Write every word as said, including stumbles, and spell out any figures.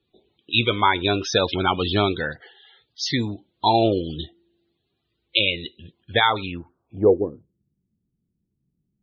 even my young self when I was younger, to own and value your worth.